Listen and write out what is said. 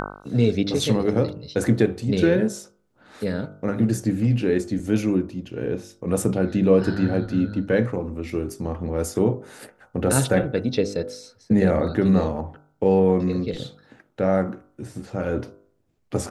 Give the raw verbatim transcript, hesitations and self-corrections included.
Nee, Hast du V J schon kenne mal ich gehört? tatsächlich nicht. Es gibt ja Nee. D Js Ja. und dann gibt es die V Js, die Visual D Js. Und das sind halt die Leute, die halt die, die Ah. Background Visuals machen, weißt du? Und Ah, das, stimmt, da bei D J-Sets sind ja Ja, immer viele. genau. Okay, okay. Und da ist es halt, das